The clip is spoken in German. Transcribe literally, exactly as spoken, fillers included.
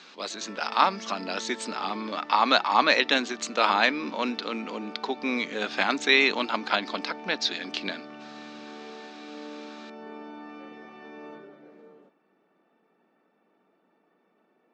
was ist denn da abends dran? Da sitzen arme, arme, arme Eltern sitzen daheim und, und, und gucken äh, Fernsehen und haben keinen Kontakt mehr zu ihren Kindern.